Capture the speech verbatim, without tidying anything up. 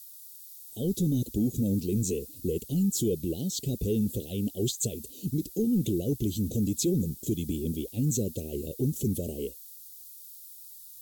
Automark Buchner und Linse lädt ein zur Blaskapellenfreien Auszeit mit unglaublichen Konditionen für die B M W einser, dreier und fünfer Reihe.